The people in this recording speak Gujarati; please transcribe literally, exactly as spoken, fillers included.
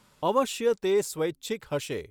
અવશ્ય તે સ્વૈચ્છિક હશે.